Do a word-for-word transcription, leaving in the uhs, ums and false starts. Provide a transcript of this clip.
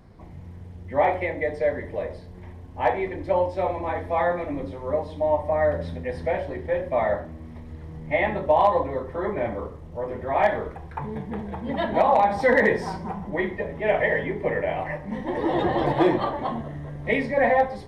Dry chem gets every place. I've even told some of my firemen when it's a real small fire, especially pit fire, hand the bottle to a crew member or the driver. No, I'm serious. We, you know, here, you put it out. He's going to have to